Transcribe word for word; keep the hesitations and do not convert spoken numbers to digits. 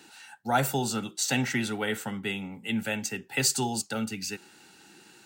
Rifles are centuries away from being invented. Pistols don't exist.